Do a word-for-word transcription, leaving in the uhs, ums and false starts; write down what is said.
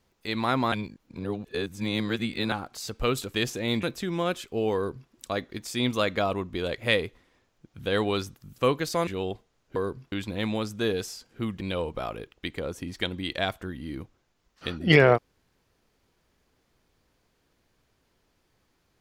in my mind, it's really not supposed to this aim it too much, or like it seems like God would be like, hey, there was focus on Joel, or whose name was this, who didn't know about it, because he's going to be after you. In the yeah.